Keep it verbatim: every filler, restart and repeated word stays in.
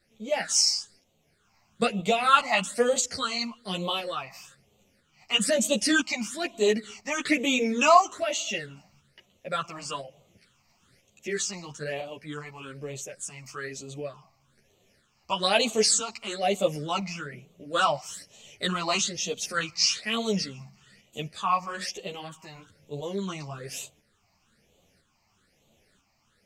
Yes. But God had first claim on my life. And since the two conflicted, there could be no question about the result. If you're single today, I hope you're able to embrace that same phrase as well. But Lottie forsook a life of luxury, wealth, and relationships for a challenging, impoverished, and often lonely life.